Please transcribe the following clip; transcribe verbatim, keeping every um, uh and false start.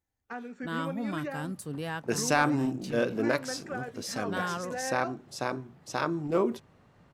n'ahụ maka ntụliaka The Sam, uh, the next, not the Sam, the Sam, Sam, Sam node.